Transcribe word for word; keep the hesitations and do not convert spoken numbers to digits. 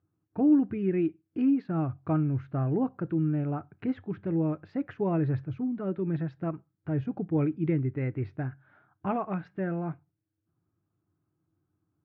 Koulupiiri ei saa kannustaa luokkatunneilla keskustelua seksuaalisesta suuntautumisesta tai sukupuoli-identiteetistä ala-asteella.